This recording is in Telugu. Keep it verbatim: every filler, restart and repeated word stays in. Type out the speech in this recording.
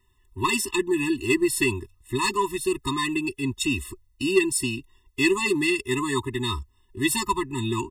vice admiral AB Singh, flag officer commanding in chief ENC ఇరవై మే ఇరవై ఒకటిన విశాఖపట్నంలో